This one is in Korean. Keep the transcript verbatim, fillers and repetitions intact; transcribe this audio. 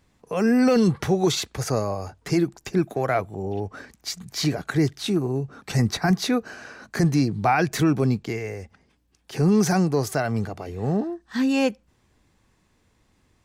얼른 보고 싶어서 데리고 오라고 지, 지가 그랬지요. 괜찮지요? 근데 말투를 보니까 경상도 사람인가 봐요. 아, 예,